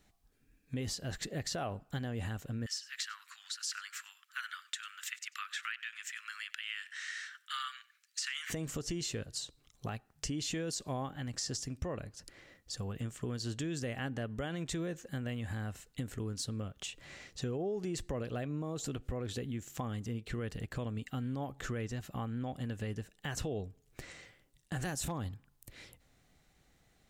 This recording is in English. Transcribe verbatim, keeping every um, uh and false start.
Miss Excel. I know you have a Missus Excel course that's selling for, I don't know, two hundred fifty bucks, right? Doing a few million per year. Um, same thing for t-shirts. Like t-shirts are an existing product. So what influencers do is they add their branding to it, and then you have influencer merch. So all these products, like most of the products that you find in the curator economy, are not creative, are not innovative at all. And that's fine.